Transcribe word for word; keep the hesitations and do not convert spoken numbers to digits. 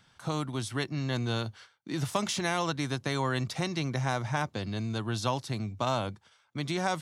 code was written and the the functionality that they were intending to have happen and the resulting bug. I mean, do you have